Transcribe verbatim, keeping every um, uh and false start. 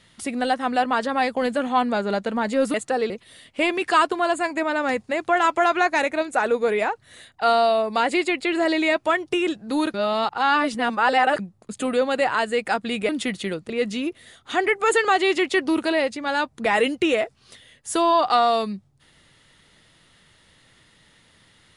सिग्नलला थांबल्यावर माझ्या मागे कोणी जर हॉर्न वाजवला तर माझे अजून गेस्ट आलेले. हे मी का तुम्हाला सांगते मला माहित नाही, पण आपण आपला कार्यक्रम चालू करूया. माझी चिडचिड झालेली आहे पण ती दूर आज आल्या स्टुडिओमध्ये आज एक आपली गेम चिडचिड होती जी हंड्रेड पर्सेंट माझी चिडचिड दूर करेल याची मला गॅरंटी आहे. सो